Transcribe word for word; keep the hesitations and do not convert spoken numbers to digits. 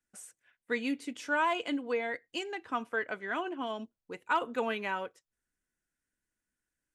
for you to try and wear in the comfort of your own home without going out.